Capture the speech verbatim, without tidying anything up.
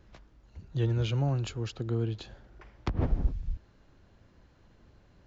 я не нажимал ничего что говорить